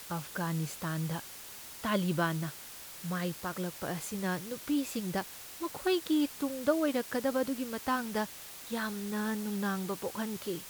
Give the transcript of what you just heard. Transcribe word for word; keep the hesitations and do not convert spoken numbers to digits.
ꯑꯐꯒꯥꯅꯤꯁꯇꯥꯟꯗ ꯇꯥꯂꯤꯕꯥꯟꯅ ꯃꯥꯏ ꯄꯥꯛꯂꯛꯄ ꯑꯁꯤꯅ ꯅꯨꯄꯤꯁꯤꯡꯗ ꯃꯈꯣꯏꯒꯤ ꯇꯨꯡꯗ ꯑꯣꯏꯔꯛꯀꯗꯕ ꯑꯗꯨꯒꯤ ꯃꯇꯥꯡꯗ ꯌꯥꯝꯅ ꯅꯨꯡꯅꯥꯡꯕ ꯄꯣꯛꯍꯟꯈꯤ ꯫